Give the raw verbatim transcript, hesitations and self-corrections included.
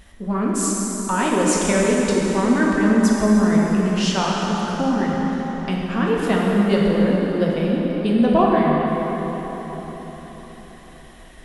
Once I was carried to Farmer Brown's barn in a shock of corn, and I found Nibbler living in the barn.